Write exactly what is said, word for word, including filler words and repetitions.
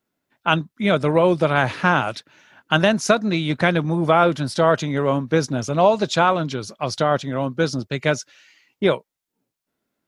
and, you know, the role that I had. And then suddenly you kind of move out and starting your own business and all the challenges of starting your own business because, you know,